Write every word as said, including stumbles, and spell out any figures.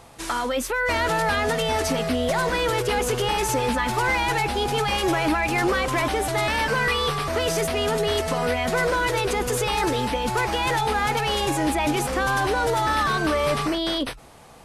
Always forever I love you, take me away with your kisses. I forever keep you in my heart, you're my precious memory. Please just be with me forever, more than just a silly thing. Forget all other reasons and just come along with me.